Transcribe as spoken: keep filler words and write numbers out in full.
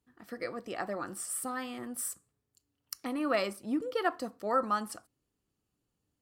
I forget what the other one's, science. Anyways, you can get up to four months